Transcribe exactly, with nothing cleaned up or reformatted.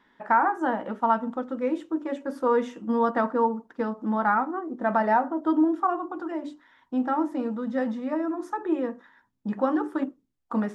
casa, eu falava em português porque as pessoas no hotel que eu, que eu morava e trabalhava, todo mundo falava português. Então, assim, do dia a dia eu não sabia. E quando eu fui começar